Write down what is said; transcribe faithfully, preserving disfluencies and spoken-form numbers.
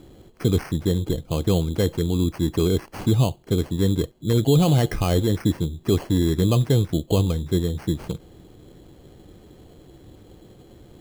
这个时间点，好，就我们在节目录制九月十七号这个时间点，美国他们还卡一件事情，就是联邦政府关门这件事情。